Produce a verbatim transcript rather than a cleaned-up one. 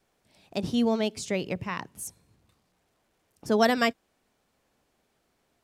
and he will make straight your paths. So what am I